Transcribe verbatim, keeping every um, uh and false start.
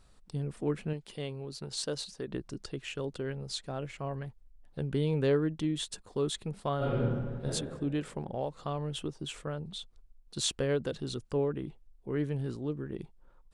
The unfortunate king was necessitated to take shelter in the Scottish army, and being there reduced to close confinement and secluded from all commerce with his friends, despaired that his authority, or even his liberty,